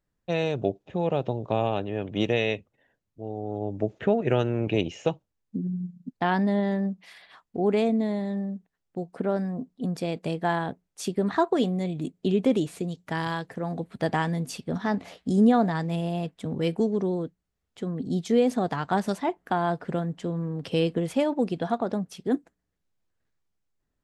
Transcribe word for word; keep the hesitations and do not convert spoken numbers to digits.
의 목표라던가 아니면 미래 뭐 목표 이런 게 있어? 음, 나는 올해는 뭐 그런 이제 내가 지금 하고 있는 일- 일들이 있으니까 그런 것보다 나는 지금 한 이 년 안에 좀 외국으로 좀 이주해서 나가서 살까 그런 좀 계획을 세워보기도 하거든, 지금.